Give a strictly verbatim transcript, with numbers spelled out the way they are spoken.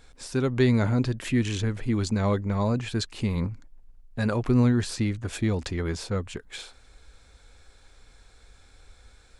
Instead of being a hunted fugitive, he was now acknowledged as king and openly received the fealty of his subjects.